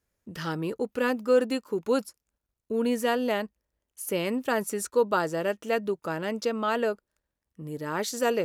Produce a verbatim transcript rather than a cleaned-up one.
धामी उपरांत गर्दी खूबच उणी जाल्ल्यान सॅन फ्रांसिस्को बाजारांतल्या दुकानांचे मालक निराश जाले.